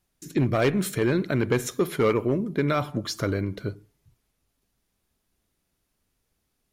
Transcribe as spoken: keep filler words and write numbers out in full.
ist in beiden Fällen eine bessere Förderung der Nachwuchstalente.